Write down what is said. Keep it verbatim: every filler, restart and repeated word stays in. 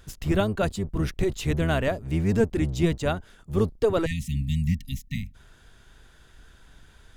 स्थिरांकाची पृष्ठे छेदणाऱ्या विविध त्रिज्येच्या वृत्तवलयासंबंधित असते.